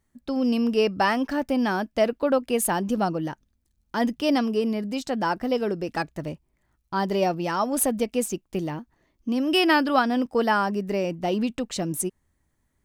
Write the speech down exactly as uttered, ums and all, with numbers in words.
ಇವತ್ತು ನಿಮ್ಗೆ ಬ್ಯಾಂಕ್ ಖಾತೆನ ತೆರ್ಕೊಡೋಕೆ ಸಾಧ್ಯವಾಗೋಲ್ಲ, ಅದ್ಕೆ ನಮ್ಗೆ ನಿರ್ದಿಷ್ಟ ದಾಖಲೆಗಳು ಬೇಕಾಗ್ತವೆ, ಆದ್ರೆ ಅವ್ಯಾವೂ ಸದ್ಯಕ್ಕೆ ಸಿಗ್ತಿಲ್ಲ. ನಿಮ್ಗೇನಾದ್ರೂ ಅನನುಕೂಲ ಆಗಿದ್ರೆ ದಯ್ವಿಟ್ಟು ಕ್ಷಮ್ಸಿ.